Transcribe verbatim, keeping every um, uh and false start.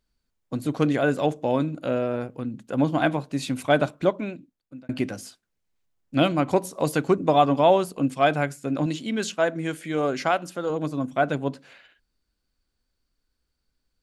Und so konnte ich alles aufbauen. Äh, und da muss man einfach sich am Freitag blocken und dann geht das. Ne? Mal kurz aus der Kundenberatung raus und freitags dann auch nicht E-Mails schreiben hier für Schadensfälle oder irgendwas, sondern Freitag wird